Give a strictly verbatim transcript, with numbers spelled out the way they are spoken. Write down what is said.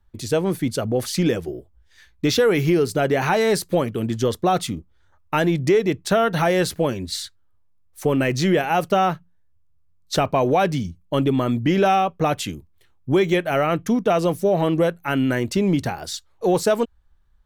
twenty-seven feet above sea level. The Sherry Hills are the highest point on the Jos Plateau, and it did the third highest points for Nigeria after Chapawadi on the Mambila Plateau, where get around two thousand four hundred nineteen meters or seven